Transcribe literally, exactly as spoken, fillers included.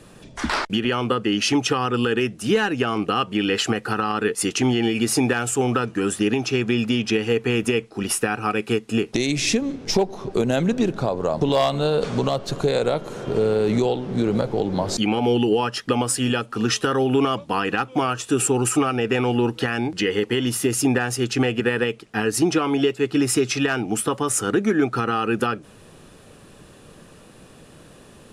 Bir yanda değişim çağrıları, diğer yanda birleşme kararı. Seçim yenilgisinden sonra gözlerin çevrildiği C H P'de kulisler hareketli. Değişim çok önemli bir kavram. Kulağını buna tıkayarak e, yol yürümek olmaz. İmamoğlu o açıklamasıyla Kılıçdaroğlu'na bayrak mı açtığı sorusuna neden olurken C H P listesinden seçime girerek Erzincan milletvekili seçilen Mustafa Sarıgül'ün kararı da